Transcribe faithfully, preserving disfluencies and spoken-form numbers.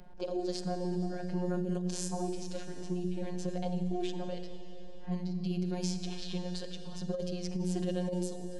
The oldest known American Roman of the site is different from the appearance of any portion of it, and indeed the very suggestion of such a possibility is considered an insult.